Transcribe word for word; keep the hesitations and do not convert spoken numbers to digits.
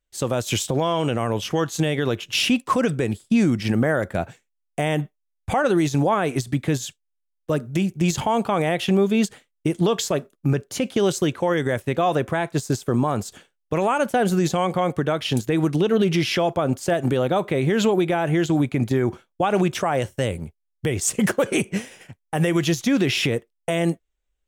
Sylvester Stallone and Arnold Schwarzenegger. Like, she could have been huge in America. And part of the reason why is because like the, these Hong Kong action movies, it looks like meticulously choreographed. Like, oh, they practiced this for months. But a lot of times with these Hong Kong productions, they would literally just show up on set and be like, okay, here's what we got. Here's what we can do. Why don't we try a thing, basically? And they would just do this shit. And